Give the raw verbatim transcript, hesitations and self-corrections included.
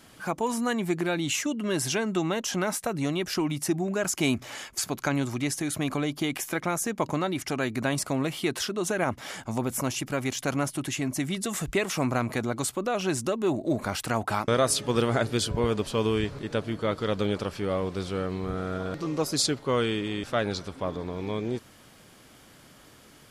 H Poznań wygrali siódmy z rzędu mecz na stadionie przy ulicy Bułgarskiej. W spotkaniu dwudziestej ósmej kolejki Ekstraklasy pokonali wczoraj gdańską Lechię trzy do zera. W obecności prawie czternastu tysięcy widzów pierwszą bramkę dla gospodarzy zdobył Łukasz Trałka. Raz się podrywałem w pierwszej połowie do przodu i, i ta piłka akurat do mnie trafiła. Uderzyłem e, dosyć szybko i, i fajnie, że to wpadło. No, no, nic.